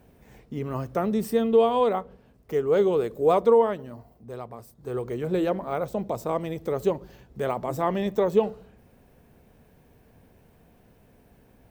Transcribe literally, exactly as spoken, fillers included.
Y nos están diciendo ahora que luego de cuatro años de, la, de lo que ellos le llaman, ahora son pasada administración, de la pasada administración,